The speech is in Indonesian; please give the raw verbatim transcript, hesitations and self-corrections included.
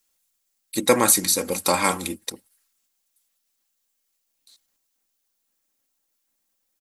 kita masih bisa bertahan gitu.